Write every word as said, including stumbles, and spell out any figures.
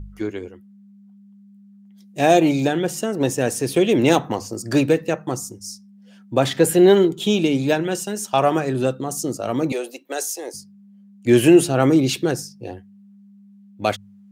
görüyorum. Eğer ilgilenmezseniz mesela size söyleyeyim ne yapmazsınız? Gıybet yapmazsınız. Başkasınınkiyle ilgilenmezseniz harama el uzatmazsınız. Harama göz dikmezsiniz. Gözünüz harama ilişmez yani. Baş